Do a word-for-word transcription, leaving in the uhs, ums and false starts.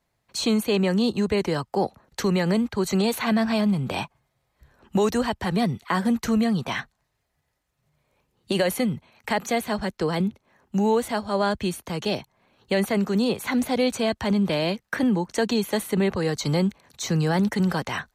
오십삼 명이 유배되었고 두 명은 도중에 사망하였는데 모두 합하면 구십이 명이다. 이것은 갑자사화 또한 무오사화와 비슷하게 연산군이 삼사를 제압하는 데에 큰 목적이 있었음을 보여주는 중요한 근거다.